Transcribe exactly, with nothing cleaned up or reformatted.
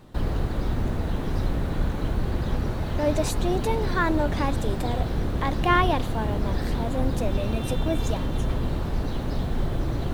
Roedd y stryd yng nghanol Caerdydd ar, ar gau ar ffordd y merched yn dilyn y digwyddiad.